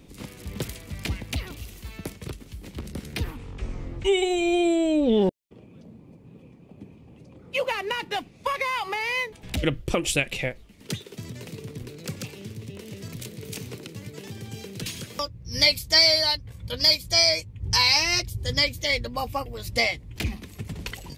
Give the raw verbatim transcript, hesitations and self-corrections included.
Ooh! You got knocked the fuck out, man! I'm gonna punch that cat. Next day, the next day, I asked, the next day, the motherfucker was dead.